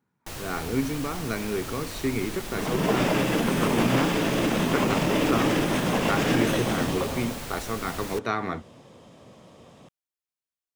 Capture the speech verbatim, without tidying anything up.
Là Ngư Dương Bá là người có suy nghĩ rất là sâu xa, rất là phức tạp. Tại vì thiên hạ của Lộc Phi, tại sao nàng không hỏi ta mà